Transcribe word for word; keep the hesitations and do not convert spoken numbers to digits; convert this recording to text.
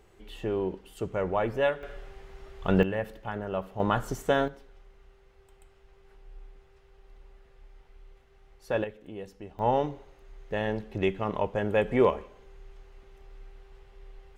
to supervisor on the left panel of Home Assistant. Select E S B Home, then click on Open Web U I.